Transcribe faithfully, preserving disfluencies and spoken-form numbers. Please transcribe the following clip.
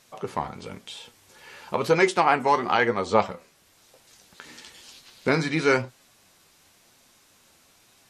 abgefallen sind. Aber zunächst noch ein Wort in eigener Sache. Wenn Sie diese